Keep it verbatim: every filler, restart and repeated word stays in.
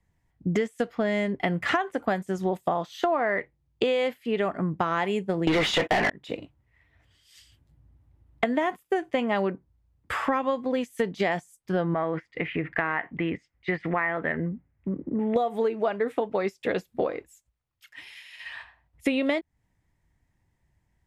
discipline and consequences will fall short if you don't embody the leadership energy. And that's the thing I would probably suggest the most if you've got these just wild and lovely, wonderful, boisterous boys. So you mentioned